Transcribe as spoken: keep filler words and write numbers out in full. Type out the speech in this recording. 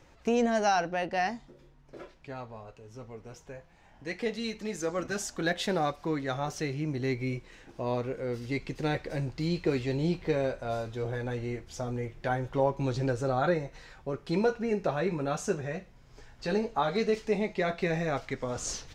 तीन हजार रुपए का है। क्या बात है, ज़बरदस्त है। देखें जी, इतनी ज़बरदस्त कलेक्शन आपको यहाँ से ही मिलेगी। और ये कितना एक एंटीक और यूनिक जो है ना, ये सामने टाइम क्लॉक मुझे नज़र आ रहे हैं और कीमत भी इंतहाई मुनासिब है। चलें आगे देखते हैं क्या क्या है आपके पास।